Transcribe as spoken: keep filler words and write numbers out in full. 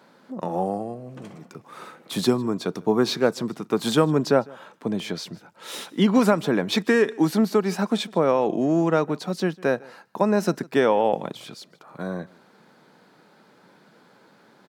어, 또 주전 문자, 또 보배 씨가 아침부터 또 주전 문자 보내주셨습니다. 이구삼칠 님, 식대 웃음소리 사고 싶어요. 우울하고 처질 때 꺼내서 듣게요. 해주셨습니다. 네.